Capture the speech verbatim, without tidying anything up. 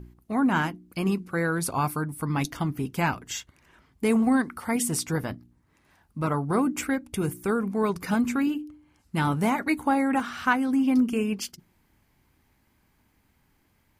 or not, any prayers offered from my comfy couch. They weren't crisis-driven. But a road trip to a third-world country? Now that required a highly engaged